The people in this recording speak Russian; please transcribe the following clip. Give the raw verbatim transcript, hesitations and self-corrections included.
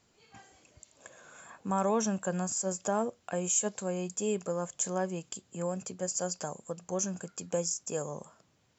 мороженка нас создал а еще твоя идея была в человеке и он тебя создал вот боженька тебя сделала